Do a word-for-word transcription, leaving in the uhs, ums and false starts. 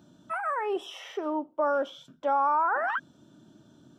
Sorry, superstar.